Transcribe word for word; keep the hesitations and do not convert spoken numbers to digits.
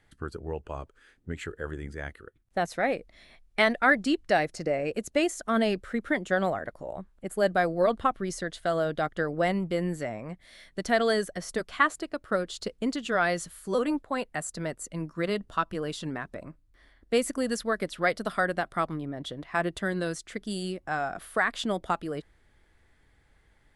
experts at World Pop to make sure everything's accurate. That's right. And our deep dive today, it's based on a preprint journal article. It's led by World Pop research fellow Doctor Wen Binxing. The title is A Stochastic Approach to Integerize Floating Point Estimates in Gridded Population Mapping. Basically, this work gets right to the heart of that problem you mentioned, how to turn those tricky uh, fractional populations